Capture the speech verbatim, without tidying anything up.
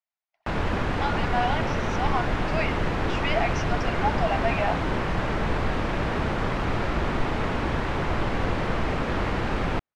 Un des marins qui sort un couteau est tué accidentellement dans la bagarre.